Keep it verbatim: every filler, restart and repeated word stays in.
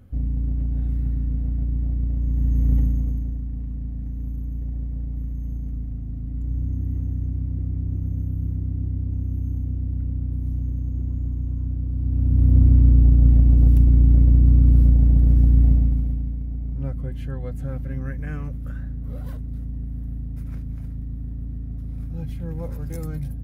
Sure what's happening right now. Not sure what we're doing.